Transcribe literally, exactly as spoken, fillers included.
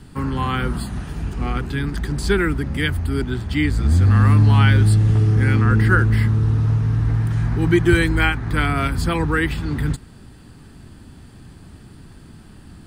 own lives, uh, to consider the gift that is Jesus in our own lives and in our church. We'll be doing that uh, celebration